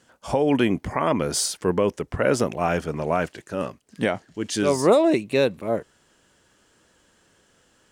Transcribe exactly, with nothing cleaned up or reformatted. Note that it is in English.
holding promise for both the present life and the life to come. Yeah. Which is a really good part.